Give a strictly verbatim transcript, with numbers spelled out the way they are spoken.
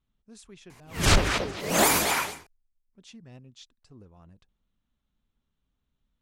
This we should now but she managed to live on it.